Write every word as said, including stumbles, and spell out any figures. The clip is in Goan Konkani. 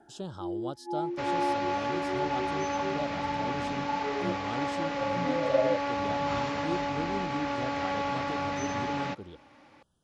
अशें हांव वाचतां तशेंच सगळ्यांनीच हें वाचून आपल्या राष्ट्रा विशीं, धर्मा विशीं अभिमान जागृत करया आनी एक नवीन यूग ह्या भारत माते खातीर निर्माण करया.